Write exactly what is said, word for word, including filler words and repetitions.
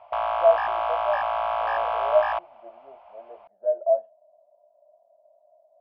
Güzel değil ama e, eğlenceli de biliyorsun. Öyle güzel aşk